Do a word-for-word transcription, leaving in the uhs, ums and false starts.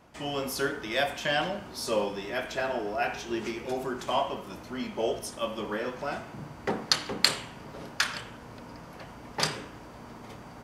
We'll insert the F channel, so the F channel will actually be over top of the three bolts of the rail clamp.